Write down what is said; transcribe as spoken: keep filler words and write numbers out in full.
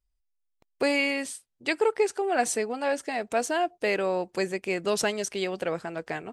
Pues yo creo que es como la segunda vez que me pasa, pero pues de que dos años que llevo trabajando acá, ¿no?